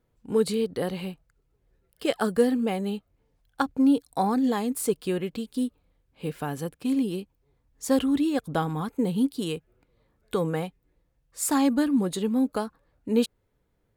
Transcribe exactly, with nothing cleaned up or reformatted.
مجھے ڈر ہے کہ اگر میں نے اپنی آن لائن سیکیورٹی کی حفاظت کے لیے ضروری اقدامات نہیں کیے تو میں سائبر مجرموں کا نش